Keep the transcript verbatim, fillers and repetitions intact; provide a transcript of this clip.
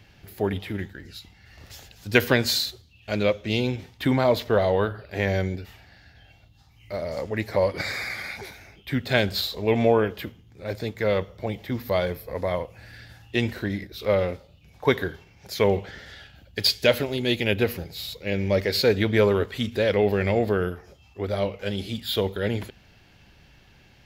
forty-two degrees. The difference ended up being two miles per hour and uh, what do you call it? Two tenths, a little more, two, I think uh, zero point two five about increase uh, quicker. So it's definitely making a difference. And like I said, you'll be able to repeat that over and over without any heat soak or anything.